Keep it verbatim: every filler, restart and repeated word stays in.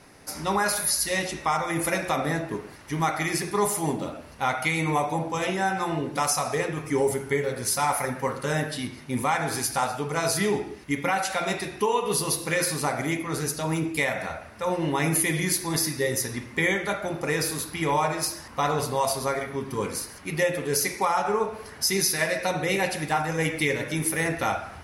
não é suficiente para o enfrentamento de uma crise profunda. A quem não acompanha não está sabendo que houve perda de safra importante em vários estados do Brasil e praticamente todos os preços agrícolas estão em queda. Então, uma infeliz coincidência de perda com preços piores para os nossos agricultores. E dentro desse quadro se insere também a atividade leiteira, que enfrenta